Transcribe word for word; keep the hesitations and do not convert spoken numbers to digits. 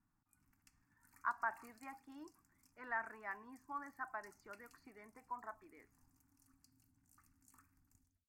A partir de aquí, el arrianismo desapareció de Occidente con rapidez.